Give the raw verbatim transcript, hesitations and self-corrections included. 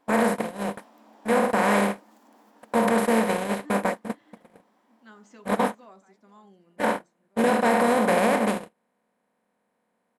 Por exemplo, meu pai comprou cerveja, meu pai... Não, seu pai gosta de tomar uma, né? Meu pai, quando bebe,